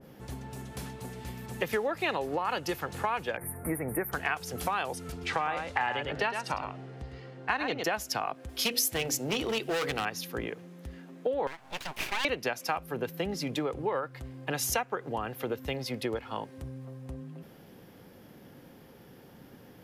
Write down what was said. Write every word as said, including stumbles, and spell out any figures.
If you're working on a lot of different projects using different apps and files, try adding a desktop. Adding a desktop keeps things neatly organized for you. Or you can create a desktop for the things you do at work and a separate one for the things you do at home.